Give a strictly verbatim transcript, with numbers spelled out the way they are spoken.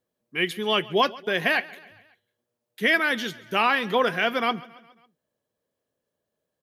Makes me like, what the heck? Can't I just die and go to heaven? I'm